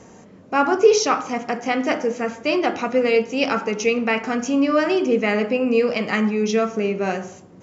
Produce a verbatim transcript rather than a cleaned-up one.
Bubble tea shops have attempted to sustain the popularity of the drink by continually developing new and unusual flavours.